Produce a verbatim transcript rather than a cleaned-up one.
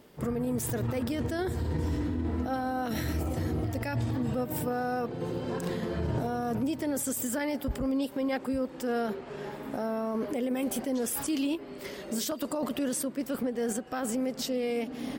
променим стратегията. А, така, в а, а, дните на състезанието променихме някои от а, а, елементите на стили, защото колкото и да се опитвахме да я запазиме, че